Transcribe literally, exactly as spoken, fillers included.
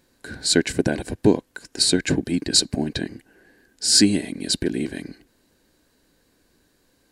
Search for that of a book. The search will be disappointing. Seeing is believing.